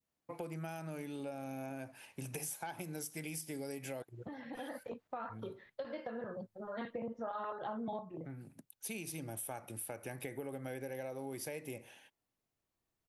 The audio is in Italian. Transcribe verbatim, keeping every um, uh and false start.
troppo di mano il, il design stilistico dei giochi. Infatti, ti ho detto a me non non è penso al, al mobile. Mm. Sì, sì, ma infatti, infatti, anche quello che mi avete regalato voi, Seti,